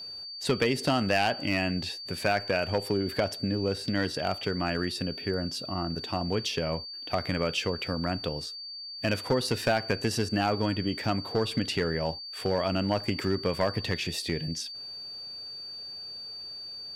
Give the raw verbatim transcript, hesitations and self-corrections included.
So based on that and the fact that hopefully we've got some new listeners after my recent appearance on the Tom Woods Show talking about short-term rentals, and of course the fact that this is now going to become course material for an unlucky group of architecture students,